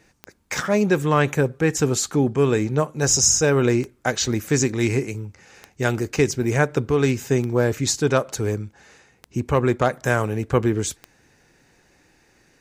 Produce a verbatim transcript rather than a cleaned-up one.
kind of like a bit of a school bully, not necessarily actually physically hitting younger kids, but he had the bully thing where if you stood up to him, he probably backed down and he probably... Res-